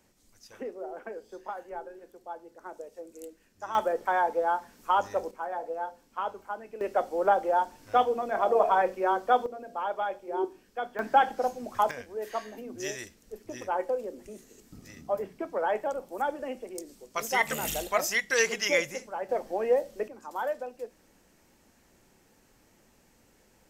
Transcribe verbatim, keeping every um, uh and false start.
Sofa जी आ रही है, sofa जी कहाँ बैठेंगे, कहाँ बैठाया गया, हाथ कब उठाया गया, हाथ उठाने के लिए कब बोला गया, कब उन्होंने हेलो हाय किया, कब उन्होंने बाय बाय किया, कब जनता की तरफ मुखातिब हुए, कब नहीं हुए। स्क्रिप्ट राइटर ये नहीं थे और स्क्रिप्ट राइटर होना भी नहीं चाहिए इनको। पर सीट, पर सीट तो एक ही दी गई थी। राइटर हो ये, लेकिन हमारे दल के